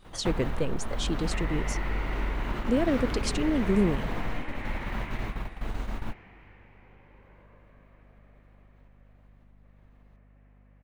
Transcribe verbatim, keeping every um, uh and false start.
Those are good things that she distributes. The other looked extremely gloomy.